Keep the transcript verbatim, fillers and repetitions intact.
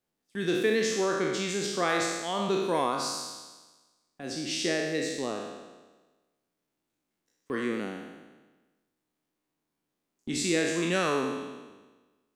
through the finished work of Jesus Christ on the cross as he shed his blood for you and I. You see, as we know,